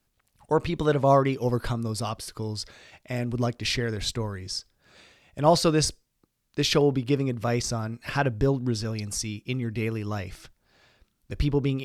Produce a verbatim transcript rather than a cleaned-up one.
or people that have already overcome those obstacles and would like to share their stories. And also this, this show will be giving advice on how to build resiliency in your daily life. The people being